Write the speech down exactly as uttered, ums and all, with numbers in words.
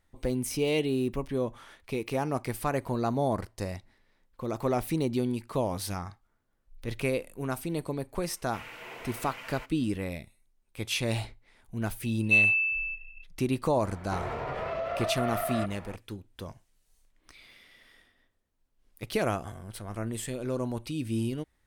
pensieri proprio che, che hanno a che fare con la morte, con la, con la fine di ogni cosa, perché una fine come questa ti fa capire che c'è una fine, ti ricorda che c'è una fine per tutto. È chiaro, insomma, avranno i suoi loro motivi, non,